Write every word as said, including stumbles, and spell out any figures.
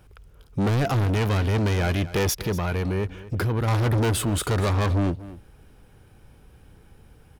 میں آنے والے معیاری ٹیسٹ کے بارے میں گھبراہٹ محسوس کر رہا ہوں۔